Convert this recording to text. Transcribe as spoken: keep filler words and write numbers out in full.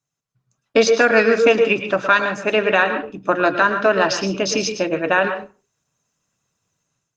Esto reduce el triptofano cerebral y, por lo tanto, la síntesis cerebral.